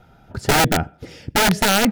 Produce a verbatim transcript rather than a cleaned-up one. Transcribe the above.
October. Both sides